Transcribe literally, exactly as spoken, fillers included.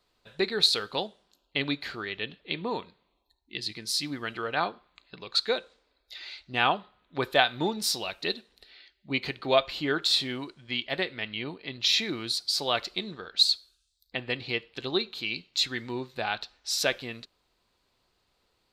bigger circle and we created a moon. As you can see, we render it out. It looks good. Now, with that moon selected, we could go up here to the edit menu and choose select inverse, and then hit the delete key to remove that second